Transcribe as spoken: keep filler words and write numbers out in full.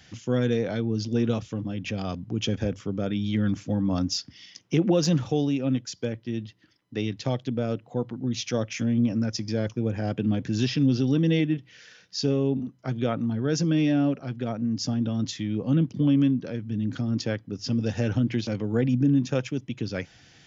Friday, I was laid off from my job, which I've had for about a year and four months. It wasn't wholly unexpected. They had talked about corporate restructuring, and that's exactly what happened. My position was eliminated. So I've gotten my resume out. I've gotten signed on to unemployment. I've been in contact with some of the headhunters I've already been in touch with because I